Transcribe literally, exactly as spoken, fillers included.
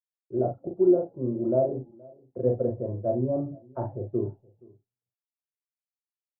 Las cúpulas singulares representarían a Jesús.